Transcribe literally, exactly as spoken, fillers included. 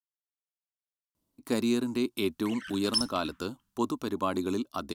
കരിയറിൻ്റെ ഏറ്റവും ഉയർന്ന കാലത്ത് പൊതുപരിപാടികളിൽ അദ്ദേഹം